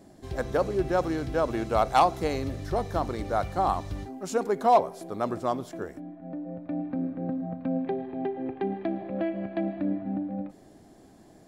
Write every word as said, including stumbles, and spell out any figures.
at w w w dot alkane truck company dot com or simply call us. The number's on the screen.